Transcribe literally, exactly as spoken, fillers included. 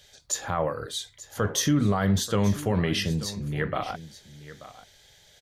towers for two limestone formations nearby.